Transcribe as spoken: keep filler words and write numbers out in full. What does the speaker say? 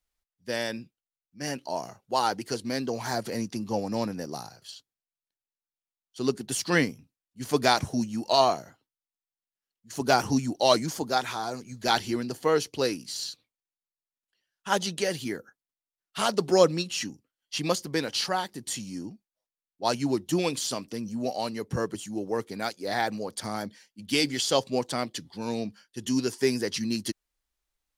than men are. Why? Because men don't have anything going on in their lives. So look at the screen. You forgot who you are. You forgot who you are. You forgot how you got here in the first place. How'd you get here? How'd the broad meet you? She must have been attracted to you while you were doing something. You were on your purpose. You were working out. You had more time. You gave yourself more time to groom, to do the things that you need to